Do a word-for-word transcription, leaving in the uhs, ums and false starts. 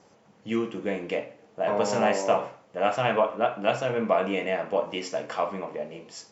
you to go and get like a personalized stuff the last time I bought last last time I went Bali and then I bought this like carving of their names